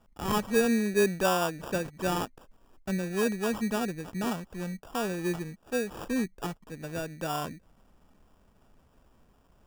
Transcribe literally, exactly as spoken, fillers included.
"Autumn, good dog," says Dot, and the word wasn't out of his mouth when Collar was in full swoop after the red dog.